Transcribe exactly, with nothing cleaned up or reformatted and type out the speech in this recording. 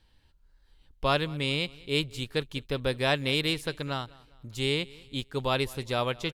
पर में एह् जिकर कीते बगैर नेईं रेही सकनां जे इक बारी सजावट च